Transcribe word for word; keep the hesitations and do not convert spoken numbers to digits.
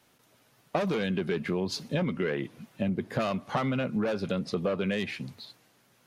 Other individuals emigrate and become permanent residents of other nations.